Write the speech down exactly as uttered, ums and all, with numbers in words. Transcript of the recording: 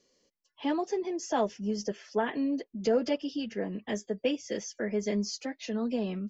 Hamilton himself used a flattened dodecahedron as the basis for his instructional game.